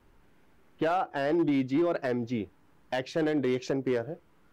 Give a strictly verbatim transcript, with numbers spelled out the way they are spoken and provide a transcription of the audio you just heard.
क्या N B जी और M G action and reaction pair है?